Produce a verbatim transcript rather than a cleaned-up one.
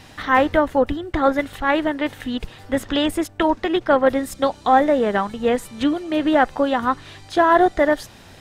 height of fourteen thousand five hundred feet. This place is totally covered in snow all the year round. Yes, जून में भी आपको यहाँ चारों तरफ